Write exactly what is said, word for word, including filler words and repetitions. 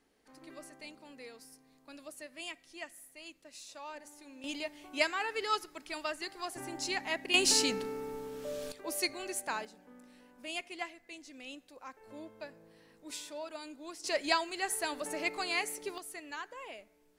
que você tem com Deus. Quando você vem aqui, aceita, chora, se humilha. E é maravilhoso, porque um vazio que você sentia é preenchido. O segundo estágio. Vem aquele arrependimento, a culpa, o choro, a angústia e a humilhação. Você reconhece que você nada é.